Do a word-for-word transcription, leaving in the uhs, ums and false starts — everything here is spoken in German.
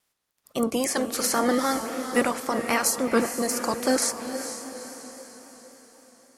In diesem Zusammenhang wird auch vom ersten Bündnis Gottes